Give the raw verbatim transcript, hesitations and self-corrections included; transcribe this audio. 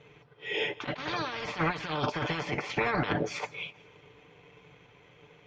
To analyze the results of his experiments,